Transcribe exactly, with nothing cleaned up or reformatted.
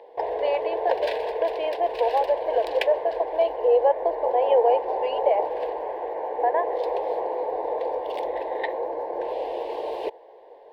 Creative तो चीज़ें बहुत अच्छी लगती है। जैसे तुमने घेवर तो सुना ही होगा, एक स्वीट है है ना।